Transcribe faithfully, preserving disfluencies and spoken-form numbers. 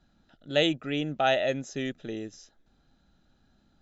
Lay green by Ensu, please.